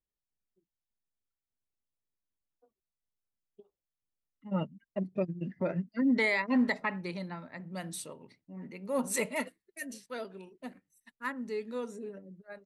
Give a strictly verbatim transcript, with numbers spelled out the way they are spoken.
آه، عندي عندي حد هنا ادمان شغل، عندي جوزي ادمان شغل. عندي جوزي ادمان